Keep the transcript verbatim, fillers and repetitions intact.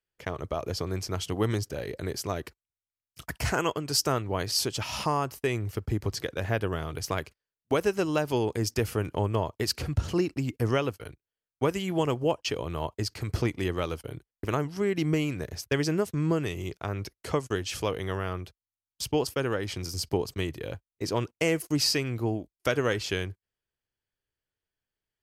account about this on International Women's Day, and it's like, I cannot understand why it's such a hard thing for people to get their head around. It's like, whether the level is different or not, it's completely irrelevant. Whether you want to watch it or not is completely irrelevant. And I really mean this. There is enough money and coverage floating around sports federations and sports media. It's on every single federation,